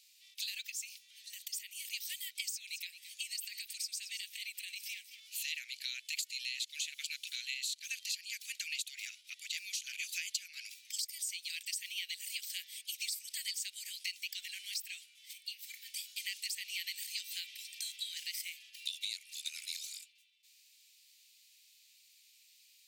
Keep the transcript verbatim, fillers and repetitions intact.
Claro que sí. La artesanía riojana es única y destaca por su saber hacer y tradición. Cerámica, textiles, conservas naturales. Cada artesanía cuenta una historia. Apoyemos La Rioja hecha a mano. Busca el sello Artesanía de La Rioja y disfruta del sabor auténtico de lo nuestro. Infórmate en artesanía de la rioja punto org. Gobierno de La Rioja.